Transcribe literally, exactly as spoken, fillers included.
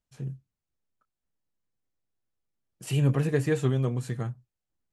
Sí. Sí, me parece que sigue subiendo música.